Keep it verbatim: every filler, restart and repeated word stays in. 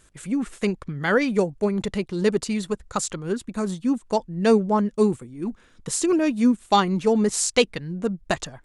If you think, Mary, you're going to take liberties with customers because you've got no one over you, the sooner you find you're mistaken, the better.